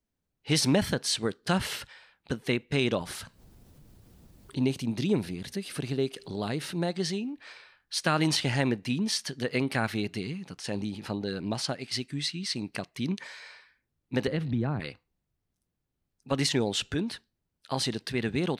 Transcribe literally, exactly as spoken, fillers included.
His methods were tough, but they paid off. In negentien drieënveertig vergeleek Life magazine Stalins geheime dienst, de N K V D, dat zijn die van de massa-executies in Katyn, met de F B I. Wat is nu ons punt? Als je de Tweede Wereldoorlog